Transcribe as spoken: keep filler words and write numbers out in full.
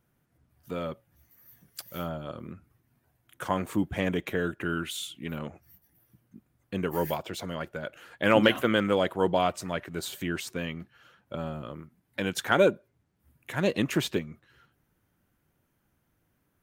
the um, Kung Fu Panda characters, you know, into robots or something like that, and it'll make yeah. them into like robots and like this fierce thing, um, and it's kind of kind of interesting.